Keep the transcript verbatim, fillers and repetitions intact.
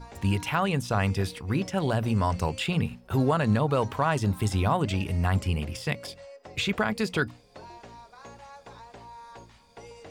The Italian scientist Rita Levi-Montalcini, who won a Nobel Prize in Physiology in nineteen eighty-six. She practiced her